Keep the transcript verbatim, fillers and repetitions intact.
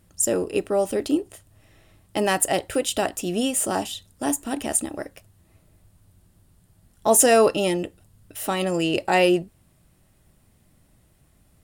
so April thirteenth, and that's at twitch.tv slash Last Podcast Network. Also, and finally, I